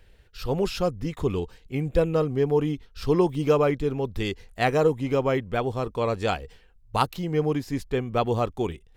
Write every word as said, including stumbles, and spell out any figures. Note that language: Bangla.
সমস্যার দিক হল ইন্টারনাল মেমরি ষোল গিগাবাইটের মধ্যে এগারো গিগাবাইট ব্যবহার করা যায় বাকি মেমরি সিস্টেম ব্যবহার করে